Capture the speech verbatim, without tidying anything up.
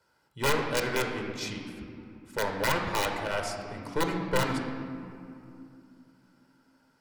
Your editor-in-chief. For more podcasts, including bonus